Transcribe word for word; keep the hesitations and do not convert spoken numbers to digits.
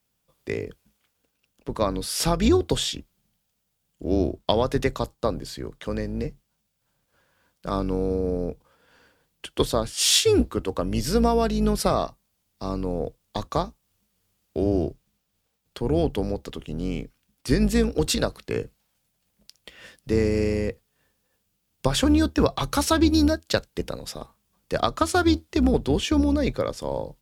て、僕あのサビ落としを慌てて買ったんですよ、去年ね。あのー、ちょっとさ、シンクとか水回りのさ、あの赤を取ろうと思った時に全然落ちなくて、で場所によっては赤サビになっちゃってたのさ。で赤サビってもうどうしようもないからさ、